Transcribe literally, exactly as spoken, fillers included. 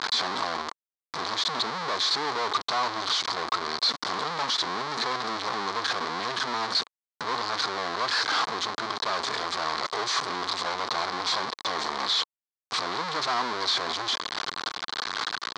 zijn arm. En hij stond er niet bij stil welke taal hier gesproken werd. En ondanks de moeilijkheden die ze onderweg hebben meegemaakt, wilde hij gewoon weg om zijn puberteit te ervaren, of in ieder geval wat daar nog van over was. Van jongs af aan werd zijn zus